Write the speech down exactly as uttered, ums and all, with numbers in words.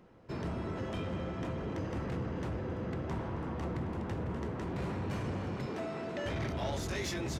All stations,